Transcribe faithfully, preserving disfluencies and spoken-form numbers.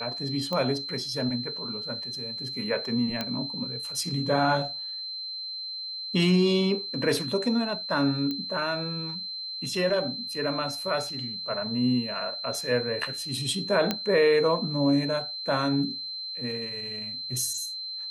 artes visuales precisamente por los antecedentes que ya tenía, ¿no? Como de facilidad. Y resultó que no era tan, tan, y sí era, sí era más fácil para mí a, hacer ejercicios y tal, pero no era tan, eh, es,